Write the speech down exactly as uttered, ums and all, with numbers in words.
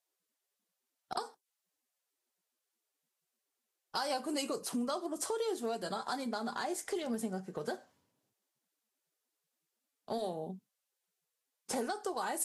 어? 아, 야, 근데 이거 정답으로 처리해줘야 되나? 아니, 나는 아이스크림을 생각했거든? 어. 젤라또가